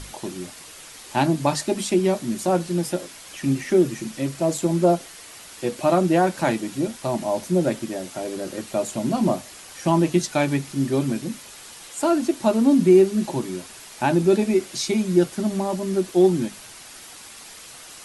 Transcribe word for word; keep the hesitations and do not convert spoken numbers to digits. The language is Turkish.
koruyor. Yani başka bir şey yapmıyor. Sadece mesela şimdi şöyle düşün. Enflasyonda e, paran değer kaybediyor. Tamam, altında belki değer kaybeder enflasyonda ama şu andaki hiç kaybettiğini görmedim. Sadece paranın değerini koruyor. Yani böyle bir şey yatırım mabında olmuyor.